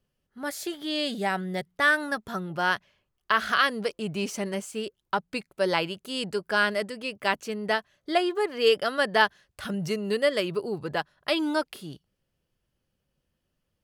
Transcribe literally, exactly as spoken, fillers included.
ꯃꯁꯤꯒꯤ ꯌꯥꯝꯅ ꯇꯥꯡꯅ ꯐꯪꯕ ꯑꯍꯥꯟꯕ ꯏꯗꯤꯁꯟ ꯑꯁꯤ ꯑꯄꯤꯛꯄ ꯂꯥꯏꯔꯤꯛꯀꯤ ꯗꯨꯀꯥꯟ ꯑꯗꯨꯒꯤ ꯀꯥꯆꯤꯟꯗ ꯂꯩꯕ ꯔꯦꯛ ꯑꯃꯗ ꯊꯝꯖꯤꯟꯗꯨꯅ ꯂꯩꯕ ꯎꯕꯗ ꯑꯩ ꯉꯛꯈꯤ꯫